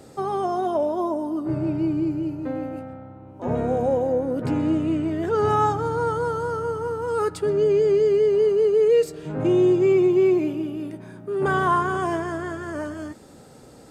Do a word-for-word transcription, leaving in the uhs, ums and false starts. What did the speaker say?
holy. Oh, dear Lord, please hear my